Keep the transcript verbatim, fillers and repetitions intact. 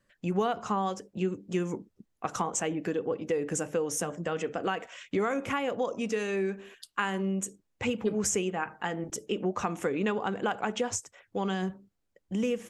You work hard, you you I can't say you're good at what you do because I feel self-indulgent, but like you're okay at what you do and people will see that and it will come through. You know what I mean? Like I just want to live